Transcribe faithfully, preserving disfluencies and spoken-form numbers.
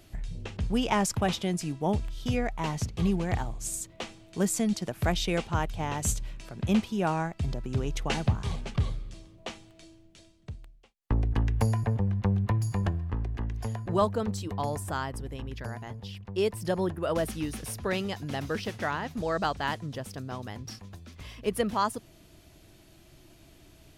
We ask questions you won't hear asked anywhere else. Listen to the Fresh Air Podcast from N P R and W H Y Y. Welcome to All Sides with Amy Juravich. It's W O S U's spring membership drive. More about that in just a moment. It's impossible.